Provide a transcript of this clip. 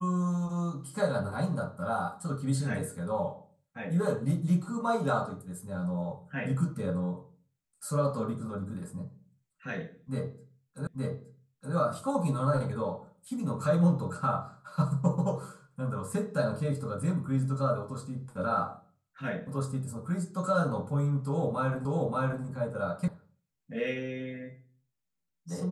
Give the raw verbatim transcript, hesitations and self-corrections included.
う機会がないんだったら、ちょっと厳しいんはい。ですけど、はい。いわゆるリ陸マイラーといってですね、あの、はい。陸ってあの、空と陸の陸ですね。はい。で、で、では飛行機に乗らないけど、日々の買い物とか、あの、なんだろう、接待の経費とか全部クレジットカードで落としていったら、はい。落としていって、そのクレジットカードのポイントをマイルドをマイルに変えたら、結構えー、そで、